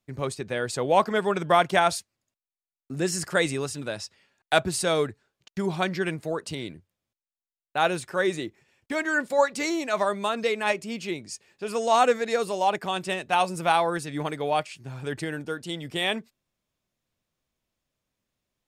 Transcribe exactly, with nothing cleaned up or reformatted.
You can post it there. So welcome everyone to the broadcast. This is crazy. Listen to this. Episode two hundred fourteen. That is crazy. two hundred fourteen of our Monday night teachings. There's a lot of videos, a lot of content, thousands of hours. If you want to go watch the other two hundred thirteen, you can.